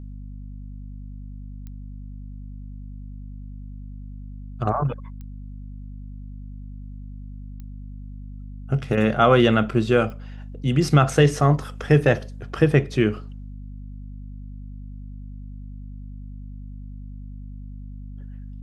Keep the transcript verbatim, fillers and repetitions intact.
Ah, ok. Ah ouais, il y en a plusieurs. Ibis Marseille Centre Préfect- Préfecture.